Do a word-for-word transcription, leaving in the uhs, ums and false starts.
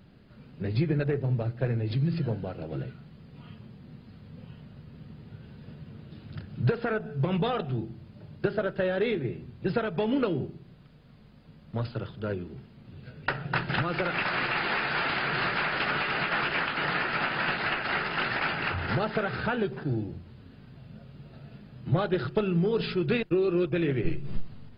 نجیب نه دی بمبار کړی، نجیب نسی بمبار راولی. د سره بمبارد و، د سره تیارې وې، د سره بمونه و، ما سره خدای و. ما سره ما سره خلک و. ما د خپل مور شودې رودلې وې.